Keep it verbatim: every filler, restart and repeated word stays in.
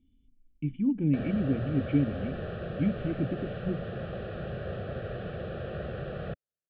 If you're going anywhere near Germany, you take a bit of smoke.